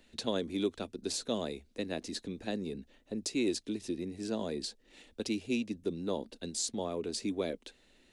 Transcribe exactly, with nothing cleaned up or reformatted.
For a time he looked up at the sky, then at his companion, and tears glittered in his eyes, but he heeded them not, and smiled as he wept.